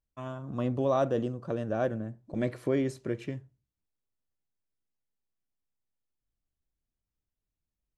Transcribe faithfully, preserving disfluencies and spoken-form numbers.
uma, uma embolada ali no calendário, né? Como é que foi isso pra ti?